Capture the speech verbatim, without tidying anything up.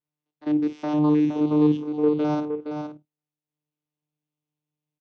and the family photos.